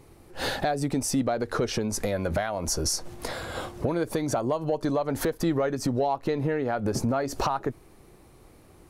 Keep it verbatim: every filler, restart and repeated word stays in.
as you can see by the cushions and the valances. One of the things I love about the eleven fifty, right as you walk in here, you have this nice pocket